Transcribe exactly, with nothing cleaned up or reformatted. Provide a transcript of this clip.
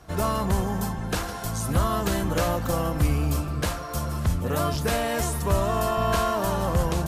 Дому з Новим роком і Рождеством.